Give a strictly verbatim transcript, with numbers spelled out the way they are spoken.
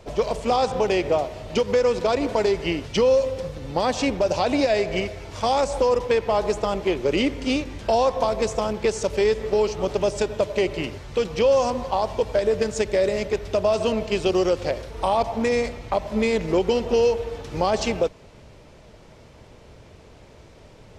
जो अफलास बढ़ेगा, जो बेरोजगारी बढ़ेगी, जो माशी बदहाली आएगी, खास तौर पे पाकिस्तान के गरीब की और पाकिस्तान के सफेद पोश मुतवस्सित तबके की। तो जो हम आपको पहले दिन से कह रहे हैं कि तवाज़ुन की जरूरत है, आपने अपने लोगों को माशी